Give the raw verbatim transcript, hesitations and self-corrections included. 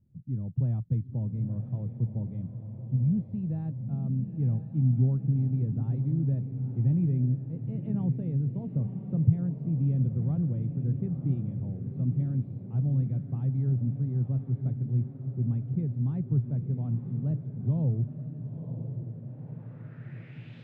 you know, playoff baseball game or a college football game. Do you see that, um, you know, in your community as I do, that if anything, and I'll say this also, some parents see the end of the runway for their kids being at home. Some parents, I've only got five years and three years left respectively with my kids. My perspective on let's go